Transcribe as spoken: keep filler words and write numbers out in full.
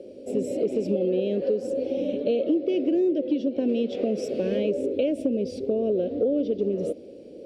Esses, esses momentos, é, integrando aqui juntamente com os pais. Essa é uma escola hoje administrada